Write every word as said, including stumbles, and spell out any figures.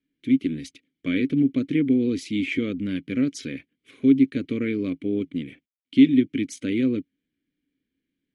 действительность, поэтому потребовалась еще одна операция, в ходе которой лапу отняли. Келли предстояло